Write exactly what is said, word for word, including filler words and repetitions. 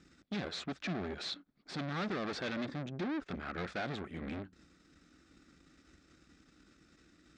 Yes, with Julius. So neither of us had anything to do with the matter, if that is what you mean.